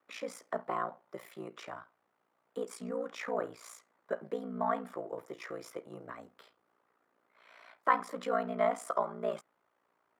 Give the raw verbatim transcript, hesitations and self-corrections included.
anxious about the future. It's your choice, but be mindful of the choice that you make. Thanks for joining us on this